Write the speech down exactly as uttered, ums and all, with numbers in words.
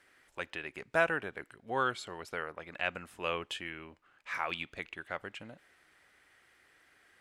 Like, did it get better? Did it get worse? Or was there like an ebb and flow to how you picked your coverage in it?